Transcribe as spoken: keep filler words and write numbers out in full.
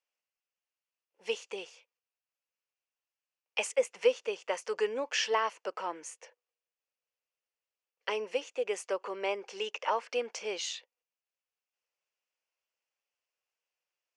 Wichtig. Es ist wichtig, dass du genug Schlaf bekommst. Ein wichtiges Dokument liegt auf dem Tisch.